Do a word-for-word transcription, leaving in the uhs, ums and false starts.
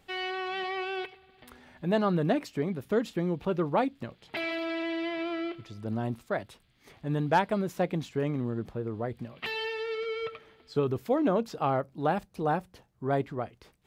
And then on the next string, the third string, we'll play the right note, which is the ninth fret. And then back on the second string, and we're going to play the right note. So the four notes are left, left, right, right.